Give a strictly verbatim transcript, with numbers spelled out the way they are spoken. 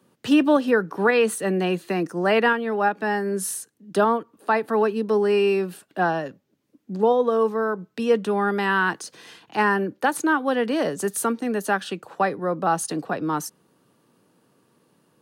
people hear grace and they think, lay down your weapons, don't fight for what you believe, uh, roll over, be a doormat. And that's not what it is. It's something that's actually quite robust and quite muscular.